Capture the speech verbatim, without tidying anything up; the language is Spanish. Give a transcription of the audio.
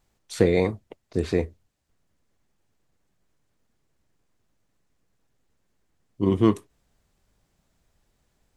Sí, sí, sí. Ujú.